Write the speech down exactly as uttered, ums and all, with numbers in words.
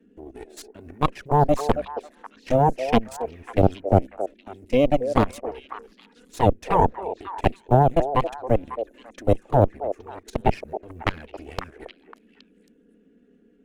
All this, and much more besides, George Shenstone feels worried and did exasperate. So terrible it takes all his best brilliant to withhold him from an exhibition of bad behaviour.